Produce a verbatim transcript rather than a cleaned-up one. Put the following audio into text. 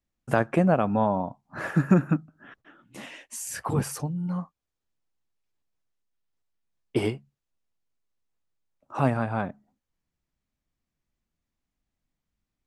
だけならまあ、すごい、そんな、えはいはいはい。